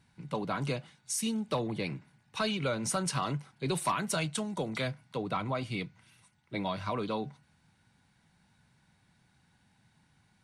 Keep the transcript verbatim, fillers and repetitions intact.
導彈嘅先導型批量生產嚟到反制中共嘅導彈威脅。另外考慮到